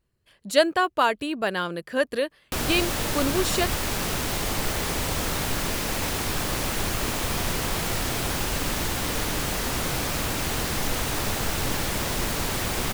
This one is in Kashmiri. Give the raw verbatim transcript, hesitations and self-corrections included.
جنتا پارٹی بناونہٕ خٲطرٕ، ییٚمۍ کُنوُہ شیتھ